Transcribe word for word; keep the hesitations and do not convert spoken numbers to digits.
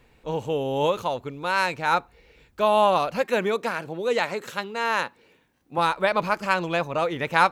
โอ้โหขอบคุณมากครับก็ถ้าเกิดมีโอกาสผมก็อยากให้ครั้งหน้ามาแวะมาพักทางโรงแรมของเราอีกนะครับ